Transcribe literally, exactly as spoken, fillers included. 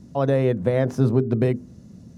holiday advances with the big